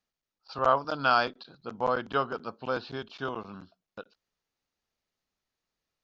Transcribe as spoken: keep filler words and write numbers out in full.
Throughout the night, the boy dug at the place he had chosen.